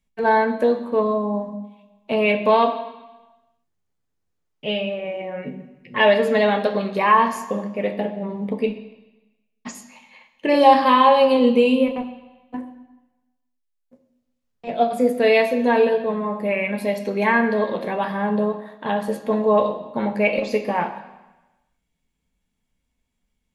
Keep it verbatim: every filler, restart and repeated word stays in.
levanto eh, pop, eh, a veces me levanto con jazz, como que quiero estar como un poquito más relajada en el día. Eh, O si estoy haciendo algo como que, no sé, estudiando o trabajando, a veces pongo como que música